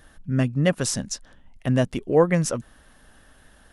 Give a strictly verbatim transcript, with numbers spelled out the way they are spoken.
magnificent, and that the organs of